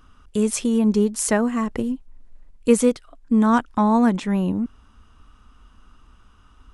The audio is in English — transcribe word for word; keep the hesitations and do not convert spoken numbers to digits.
Is he indeed so happy? Is it not all a dream?